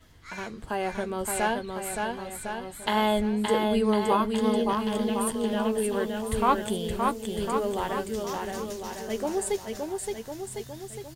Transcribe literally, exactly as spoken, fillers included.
Um, Playa Hermosa, Playa Hermosa, Hermosa. And, and we were walking, we were walking, and next thing you know, we were talking, talking, we do a lot of, do a lot of, like almost like, like almost like, almost like, almost like.